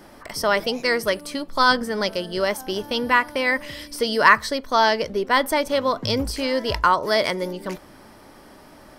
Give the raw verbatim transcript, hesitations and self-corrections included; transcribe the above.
So I think there's like two plugs and like a U S B thing back there. So you actually plug the bedside table into the outlet, and then you can